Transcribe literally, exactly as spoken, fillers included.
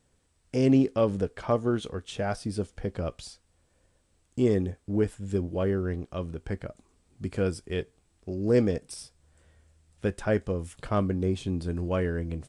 any of the covers or chassis of pickups in with the wiring of the pickup, because it limits the type of combinations and wiring and